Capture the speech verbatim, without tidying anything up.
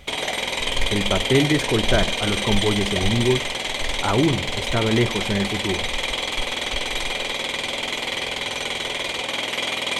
El papel de escoltar a los convoyes enemigos aún estaba lejos en el futuro.